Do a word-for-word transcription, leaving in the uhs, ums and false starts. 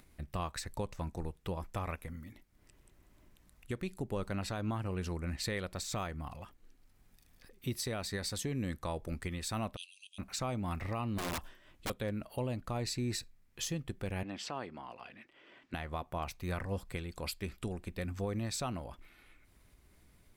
taakse kotvan kuluttua tarkemmin. Jo pikkupoikana sain mahdollisuuden seilata Saimaalla. Itse asiassa synnyin kaupunkini sanotaan Saimaan rannalla, joten olen kai siis syntyperäinen saimaalainen, näin vapaasti ja rohkelikosti tulkiten voinee sanoa.